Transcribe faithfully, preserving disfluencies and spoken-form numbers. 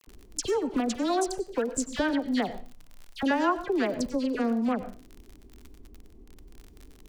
He was my journalistic work was done at night, and I often wrote until the early morning.